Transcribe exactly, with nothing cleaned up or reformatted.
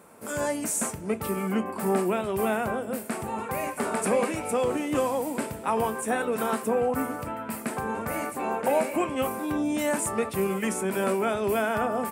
eyes make you look well, well. Tori, Tori, yo, I won't tell you not, Tori. Open your ears, make you listen well, well.